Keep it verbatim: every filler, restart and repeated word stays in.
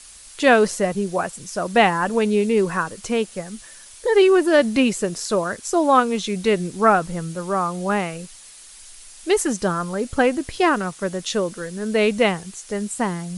Joe said he wasn't so bad when you knew how to take him, that he was a decent sort so long as you didn't rub him the wrong way. Missus Donnelly played the piano for the children, and they danced and sang.